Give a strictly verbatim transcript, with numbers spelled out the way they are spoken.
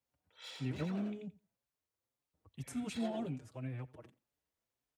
日本、いつ押しもあるんですかね、やっぱり。